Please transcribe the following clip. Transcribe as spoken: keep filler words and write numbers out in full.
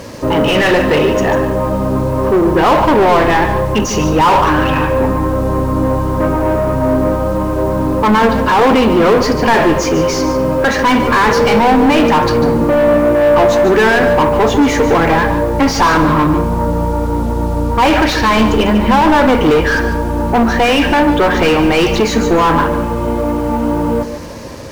en innerlijk weten hoe welke woorden iets in jou aanraken. Vanuit oude Joodse tradities verschijnt aartsengel Metatron als hoeder van kosmische orde en samenhang. Hij verschijnt in een helder wit licht, omgeven door geometrische vormen.